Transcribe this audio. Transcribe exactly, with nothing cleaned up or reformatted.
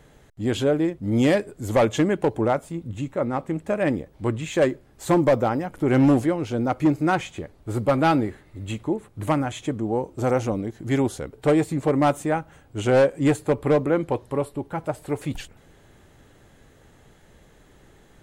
jeżeli nie zwalczymy populacji dzika na tym terenie. Bo dzisiaj są badania, które mówią, że na piętnaście zbadanych dzików dwanaście było zarażonych wirusem. To jest informacja, że jest to problem po prostu katastroficzny.